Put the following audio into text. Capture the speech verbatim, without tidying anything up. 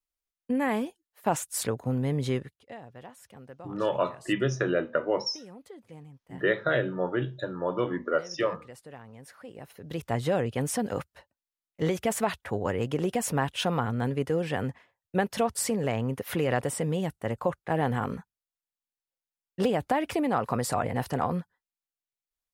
Nej, fastslog hon med mjuk, överraskande barnslig No röst. actives el altavoz. Det är hon tydligen inte. Deja el móvil en modo Nu vibración. dök restaurangens chef, Britta Jörgensen, upp. Lika svarthårig, lika smärt som mannen vid dörren, men trots sin längd flera decimeter kortare än han. Letar kriminalkommissarien efter någon?